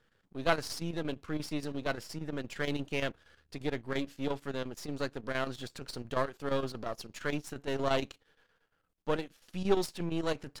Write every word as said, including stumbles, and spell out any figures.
We got to see them in preseason. We got to see them in training camp to get a great feel for them. It seems like the Browns just took some dart throws about some traits that they like. But it feels to me like the